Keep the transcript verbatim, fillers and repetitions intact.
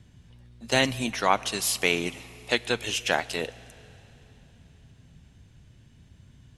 Then he dropped his spade, picked up his jacket.